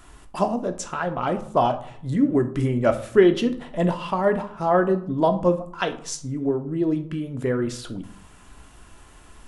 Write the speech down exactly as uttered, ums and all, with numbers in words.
All the time I thought you were being a frigid and hard-hearted lump of ice. You were really being very sweet.